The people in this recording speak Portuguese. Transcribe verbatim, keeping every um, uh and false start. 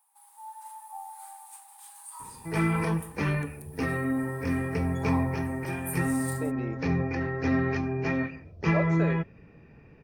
Entendi. Pode ser.